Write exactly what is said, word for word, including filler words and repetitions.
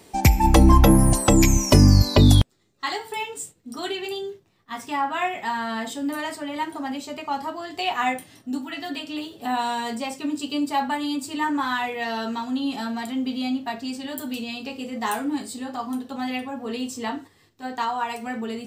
Hello friends, good evening. आज के आबार सन्ध्याबेला चले एलाम तोमादेर साथे कथा बोलते। और दुपुरे तो देखलेई जे आजके आमि चिकेन चाप बानिয়েছিলাম और मामुनी मटन बिरियानी पाठिয়েছিল। तो बिरियानिटा खेते दारुण হয়েছিল। তখন তো তোমাদের একবার বলেইছিলাম, তো তাও আরেকবার বলে